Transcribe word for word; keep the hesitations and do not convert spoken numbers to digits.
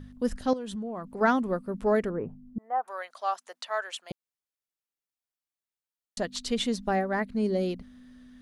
with colors more, groundwork or broidery, never in cloth that Tartars made. Such tissues by Arachne laid.